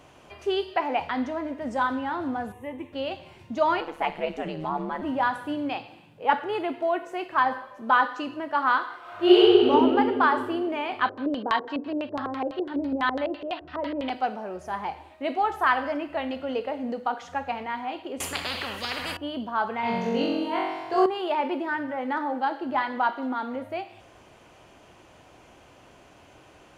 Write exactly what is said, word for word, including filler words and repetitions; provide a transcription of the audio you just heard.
ठीक पहले अंजुमन इंतजामिया मस्जिद के जॉइंट सेक्रेटरी मोहम्मद यासीन ने अपनी रिपोर्ट से खास बातचीत में कहा कि मोहम्मद पासीन ने अपनी बातचीत में ये कहा है कि हमें न्यायालय के हर निर्णय पर भरोसा है। रिपोर्ट सार्वजनिक करने को लेकर हिंदू पक्ष का कहना है कि इसमें एक वर्ग की भावनाएं जुड़ी हुई है, तो उन्हें यह भी ध्यान रहना होगा कि ज्ञानवापी मामले से